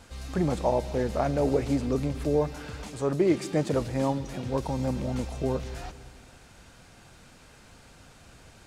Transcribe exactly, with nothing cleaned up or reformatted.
Pretty much all players. I know what he's looking for. So to be an extension of him and work on them on the court,